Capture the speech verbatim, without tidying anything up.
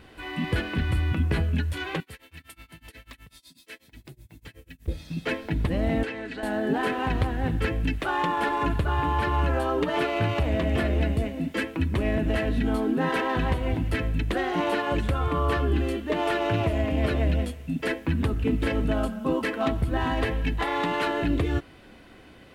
There is a life far, far away, where there's no night, there's only day. Look into the book of life and you